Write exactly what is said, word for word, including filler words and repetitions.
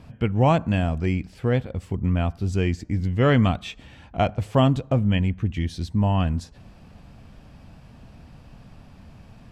But right now, the threat of foot and mouth disease is very much at the front of many producers' minds.